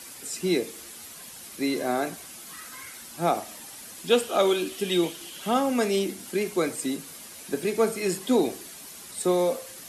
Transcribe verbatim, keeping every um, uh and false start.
It's here, three and half. Just I will tell you how many frequency. The frequency is two. So